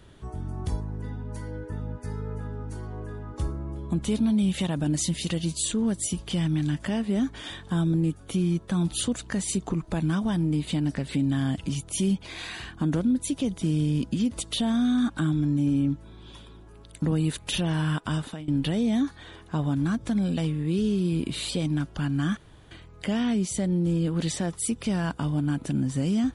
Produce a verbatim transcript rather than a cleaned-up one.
Anterina ny fiarabana sy ny firarisoa atsika mianakavy a amin'ity tantsoroka sy kolompanao an'ny fianakaviana ity. Androany motsika dia hiditra amin'ny lohahevitra hafa indray a ao anatin'ilay hoe fiainam-panahy ka isan'ny ho resantsika ao anatin'izay a